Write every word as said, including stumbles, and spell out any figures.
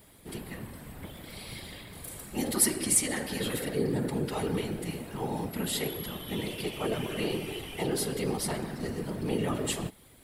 Entonces quisiera aquí referirme puntualmente a un proyecto en el que colaboré en los últimos años, desde dos mil ocho.